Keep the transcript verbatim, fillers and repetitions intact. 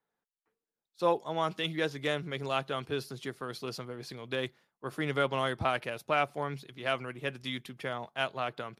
So I want to thank you guys again for making Locked On Pistons your first listen of every single day. We're free and available on all your podcast platforms. If you haven't already, head to the YouTube channel at Locked On